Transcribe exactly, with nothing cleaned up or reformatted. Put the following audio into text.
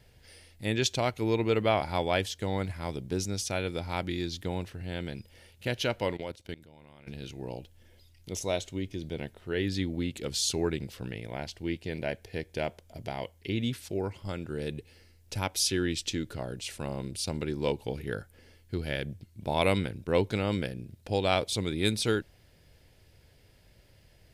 and just talk a little bit about how life's going, how the business side of the hobby is going for him, and catch up on what's been going on in his world. This last week has been a crazy week of sorting for me. Last weekend, I picked up about eighty-four hundred Top Series two cards from somebody local here who had bought them and broken them and pulled out some of the insert.